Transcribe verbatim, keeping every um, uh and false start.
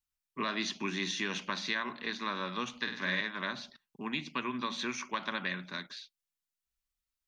La disposició espacial és la de dos tetràedres units per un dels seus quatre vèrtexs.